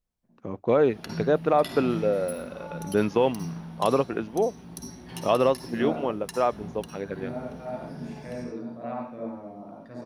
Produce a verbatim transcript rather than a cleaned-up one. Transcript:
طب كويس، انت كده بتلعب بال بنظام عضلة في الاسبوع، عضلة قصدي في اليوم، لا ولا بتلعب بنظام حاجة تانية؟ لا لا، مش حلو ده، بلعب آه، كذا